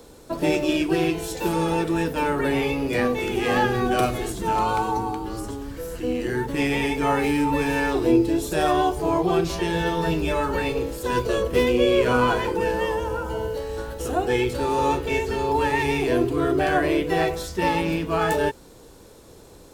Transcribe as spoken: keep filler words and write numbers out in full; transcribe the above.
Piggy Wig stood with a ring at the end of his nose. Peter Pig, are you willing to sell for one shilling your ring? Said the piggy, I will. So they took it away and were married next day by the